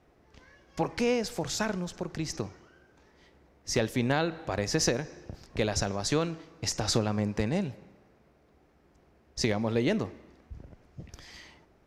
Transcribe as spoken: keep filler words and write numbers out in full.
¿Por qué esforzarnos por Cristo? Si al final parece ser que la salvación está solamente en Él. Sigamos leyendo.